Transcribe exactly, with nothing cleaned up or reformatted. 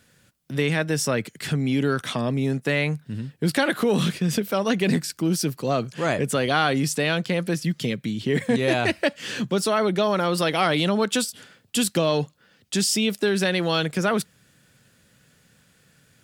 they had this like commuter commune thing. Mm-hmm. It was kind of cool because it felt like an exclusive club. Right. It's like, ah, you stay on campus, you can't be here. Yeah. But so I would go and I was like, all right, you know what? Just, just go, just see if there's anyone. Cause I was